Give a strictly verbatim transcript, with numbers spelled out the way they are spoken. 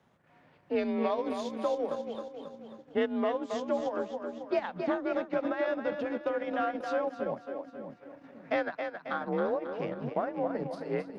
In most stores, in most stores, yeah, you're going to command the two thirty-nine sale point. And, and I really can't blame them. It's, it,